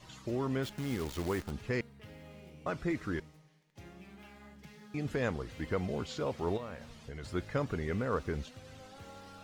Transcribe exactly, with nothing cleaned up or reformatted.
Four missed meals away from cake. My Patriot. Families become more self-reliant, and is the company Americans